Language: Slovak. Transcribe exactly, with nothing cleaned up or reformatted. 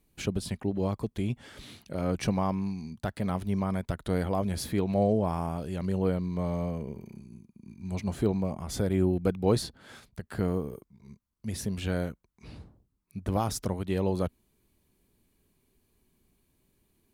všeobecne klubov ako ty. Čo mám také navnímané, tak to je hlavne z filmov a ja milujem možno film a sériu Bad Boys, tak myslím, že dva z troch dielov za